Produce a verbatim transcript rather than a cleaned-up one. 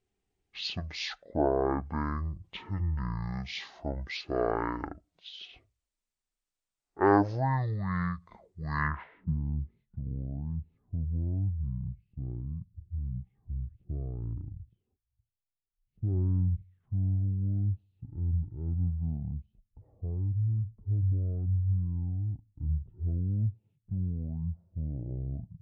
subscribing to news from science. Every week we share stories from our news site, News from Science. Science journalists and editors kindly come on here and tell a story for our